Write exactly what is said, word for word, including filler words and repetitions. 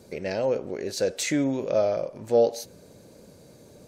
Right now it is a two uh, volts